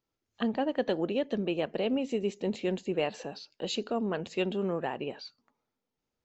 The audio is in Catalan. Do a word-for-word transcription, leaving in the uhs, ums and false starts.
En cada categoria també hi ha premis i distincions diverses, així com mencions honoràries.